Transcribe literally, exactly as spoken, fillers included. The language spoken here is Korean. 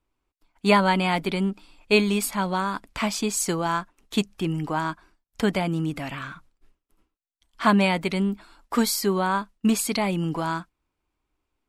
야완의 아들은 엘리사와 다시스와 기띔과 도다님이더라. 함의 아들은 구스와 미스라임과